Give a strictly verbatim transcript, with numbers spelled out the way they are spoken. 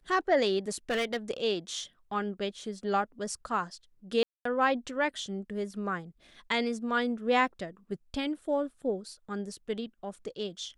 Happily, the spirit of the age on which his lot was cast gave the right direction to his mind, and his mind reacted with tenfold force on the spirit of the age.